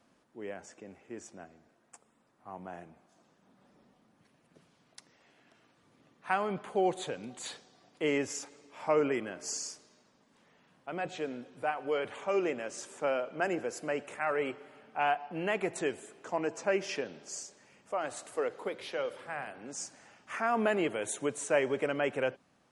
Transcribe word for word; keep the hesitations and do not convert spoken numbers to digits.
We ask in his name. Amen. How important is holiness? I imagine that word holiness for many of us may carry uh, negative connotations. If I asked for a quick show of hands, how many of us would say we're going to make it a